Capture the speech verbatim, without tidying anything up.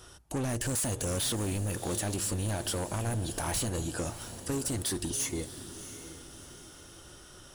布赖特塞德是位于美国加利福尼亚州阿拉米达县的一个非建制地区。